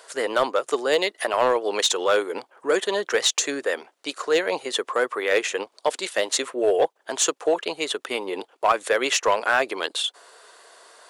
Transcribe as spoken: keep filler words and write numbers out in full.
For their number, the learned and Honourable Mister Logan wrote an address to them, declaring his appropriation of defensive war and supporting his opinion by very strong arguments.